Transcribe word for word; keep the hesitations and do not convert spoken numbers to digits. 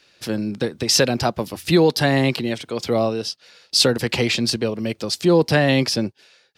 and they sit on top of a fuel tank, and you have to go through all this certifications to be able to make those fuel tanks. And